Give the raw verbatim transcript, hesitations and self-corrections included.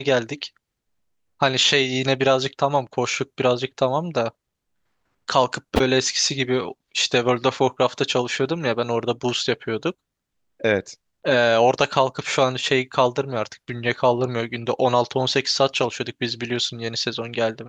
geldik. Hani şey yine birazcık tamam koşluk birazcık tamam da kalkıp böyle eskisi gibi işte World of Warcraft'ta çalışıyordum ya ben orada boost yapıyorduk. Evet. Ee, orada kalkıp şu an şey kaldırmıyor artık bünye kaldırmıyor. Günde on altı on sekiz saat çalışıyorduk biz biliyorsun yeni sezon geldi.